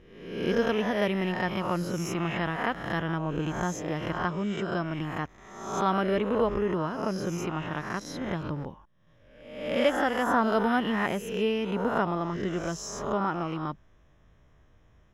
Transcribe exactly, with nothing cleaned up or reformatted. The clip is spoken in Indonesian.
Itu terlihat dari meningkatnya konsumsi masyarakat karena mobilitas di akhir tahun juga meningkat. Selama dua ribu dua puluh dua, konsumsi masyarakat sudah tumbuh. Indeks harga saham gabungan I H S G dibuka melemah tujuh belas koma nol lima